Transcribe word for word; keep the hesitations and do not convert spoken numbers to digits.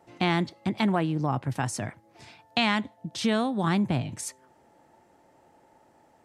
and an N Y U law professor. And Jill Wine-Banks,